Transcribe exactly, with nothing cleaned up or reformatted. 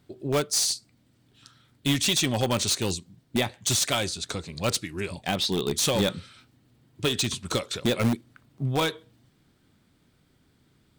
what's you're teaching them a whole bunch of skills. Yeah, disguised as cooking. Let's be real. Absolutely. So, yep. but you teach them to cook. So, yep. I mean, what